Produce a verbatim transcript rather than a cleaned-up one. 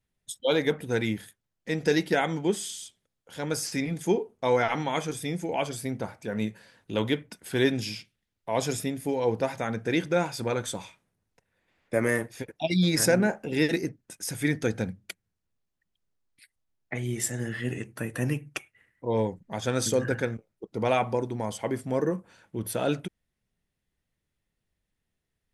السؤال اجابته تاريخ. انت ليك يا عم بص، خمس سنين فوق او يا عم عشر سنين فوق وعشر سنين تحت يعني. لو جبت في رينج عشر سنين فوق او تحت عن التاريخ ده هحسبها لك صح. تمام. في اي يعني سنة غرقت سفينة تايتانيك؟ اي سنة غير التايتانيك؟ اه عشان السؤال ده كان كنت بلعب برضو مع اصحابي في مرة واتسألته.